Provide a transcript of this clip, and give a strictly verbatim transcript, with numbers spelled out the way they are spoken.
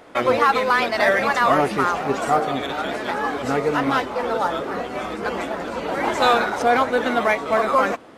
We have a line that everyone else follows. I'm not in the one. So, so I don't live in the right part of Montreal.